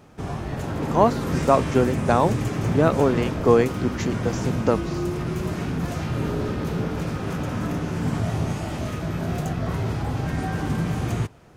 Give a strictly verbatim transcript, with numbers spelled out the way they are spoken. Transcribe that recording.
Because without drilling down, we are only going to treat the symptoms.